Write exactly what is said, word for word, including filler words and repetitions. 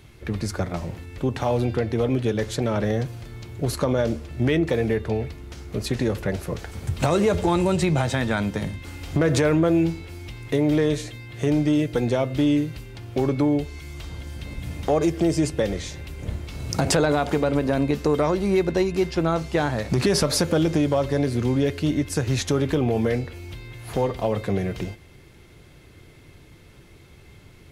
Activities कर रहा हूँ। दो हज़ार इक्कीस में जो इलेक्शन आ रहे हैं उसका मैं मेन कैंडिडेट हूँ city of Frankfurt. Rahul ji, आप कौन कौन सी भाषाएं जानते हैं? मैं जर्मन, इंग्लिश, हिंदी, पंजाबी, उर्दू और इतनी सी स्पेनिश। अच्छा लगा आपके बारे में जान के। तो राहुल जी, ये बताइए कि चुनाव क्या है? देखिए, सबसे पहले तो ये बात कहनी ज़रूरी है कि it's a historical moment for our community.